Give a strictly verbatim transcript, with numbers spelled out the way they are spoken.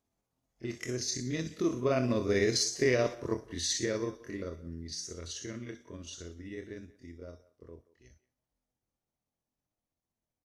El crecimiento urbano de este ha propiciado que la administración le concediera entidad propia.